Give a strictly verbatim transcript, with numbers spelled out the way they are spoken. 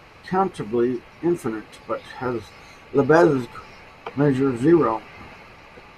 countably infinite, but has Lebesgue measure zero.